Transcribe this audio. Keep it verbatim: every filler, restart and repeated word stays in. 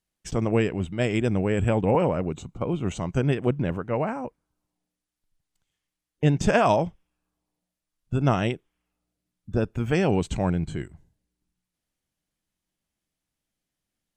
based on the way it was made and the way it held oil, I would suppose, or something, it would never go out. Until the night that the veil was torn in two.